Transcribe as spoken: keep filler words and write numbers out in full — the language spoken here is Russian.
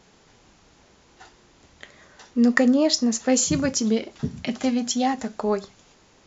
ну конечно спасибо тебе это ведь я такой